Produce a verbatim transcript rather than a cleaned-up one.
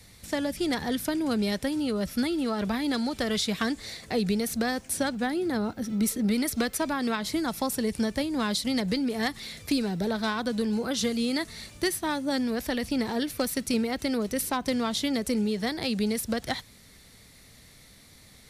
ثلاثين ألفا ومئتين واثنين وأربعين مترشحا، أي بنسبة سبعين بنسبة سبعة وعشرين فاصلة اثنين وعشرين بالمئة، فيما بلغ عدد المؤجلين تسعة وثلاثين ألف وستمائة وتسعة وعشرين تلميذا، أي بنسبة